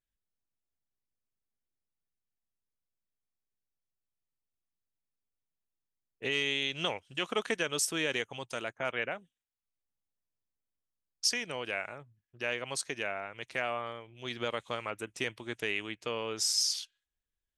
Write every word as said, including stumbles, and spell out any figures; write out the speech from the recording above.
Eh, no, yo creo que ya no estudiaría como tal la carrera. Sí, no, ya, ya digamos que ya me quedaba muy berraco además del tiempo que te digo y todo es.